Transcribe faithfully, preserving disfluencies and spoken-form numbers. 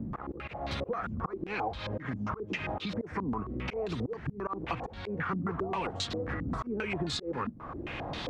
Plus, right now, you can Twitch, keep your phone, and we'll pay it off up to eight hundred dollars. See how you can save on it.